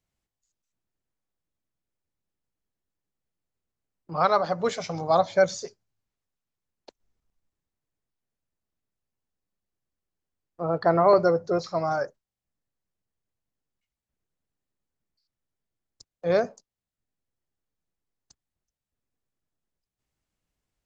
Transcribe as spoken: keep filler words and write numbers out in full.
ما انا ما بحبوش عشان ما بعرفش ارسم. آه، كان عقده بنت وسخه معايا. ايه.